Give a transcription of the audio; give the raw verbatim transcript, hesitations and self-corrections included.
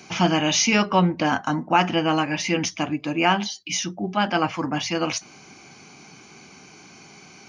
La federació compta amb quatre delegacions territorials i s'ocupa de la formació dels